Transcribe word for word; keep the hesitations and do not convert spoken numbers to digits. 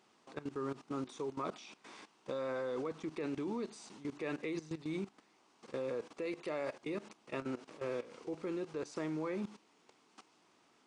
environment so much. Uh, what you can do is you can easily uh, take uh, it and uh, open it the same way